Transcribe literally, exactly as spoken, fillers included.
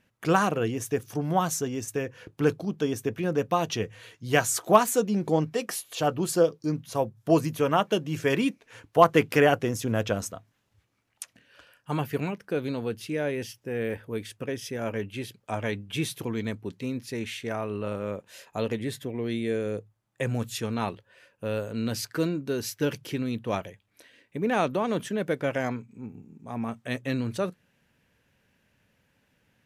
clară, este frumoasă, este plăcută, este plină de pace. Ea scoasă din context și adusă în, sau poziționată diferit poate crea tensiunea aceasta. Am afirmat că vinovăția este o expresie a, regist- a registrului neputinței și al, al registrului emoțional, născând stări chinuitoare. E bine, a doua noțiune pe care am, am enunțat